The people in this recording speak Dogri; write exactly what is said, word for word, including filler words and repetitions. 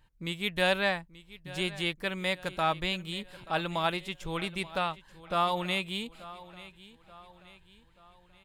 मिगी डर ऐ जे जेकर में कताबें गी अलमारी च छोड़ी दित्ता तां उ'नें गी